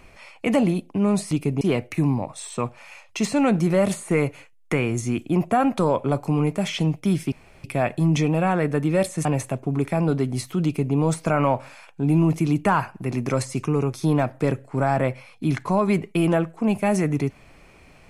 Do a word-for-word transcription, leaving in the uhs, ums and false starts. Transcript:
E da lì non si che si è più mosso. Ci sono diverse tesi. Intanto la comunità scientifica in generale da diverse anni sta pubblicando degli studi che dimostrano l'inutilità dell'idrossiclorochina per curare il Covid e in alcuni casi addirittura